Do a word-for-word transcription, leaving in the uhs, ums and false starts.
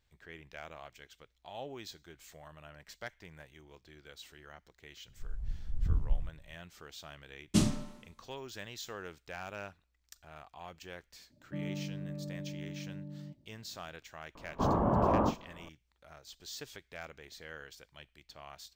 and creating data objects, but always a good form, and I'm expecting that you will do this for your application for, for Roman and for assignment eight. Enclose any sort of data uh, object creation, instantiation inside a try catch to catch any uh, specific database errors that might be tossed